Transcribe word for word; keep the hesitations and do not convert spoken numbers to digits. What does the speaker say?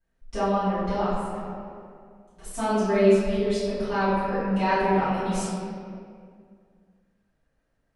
Dawn or dusk. The sun's rays pierced the cloud curtain gathered on the east.